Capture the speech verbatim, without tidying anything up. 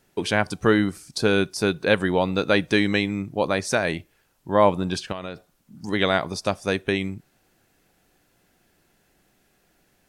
Yorkshire have to prove to, to everyone that they do mean what they say, rather than just trying to wriggle out of the stuff they've been